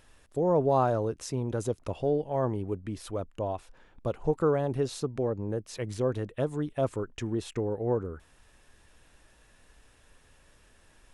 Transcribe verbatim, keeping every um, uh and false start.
For a while it seemed as if the whole army would be swept off, but Hooker and his subordinates exerted every effort to restore order.